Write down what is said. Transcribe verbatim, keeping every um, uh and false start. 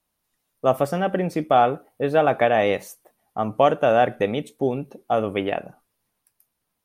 La façana principal és a la cara est, amb porta d'arc de mig punt adovellada.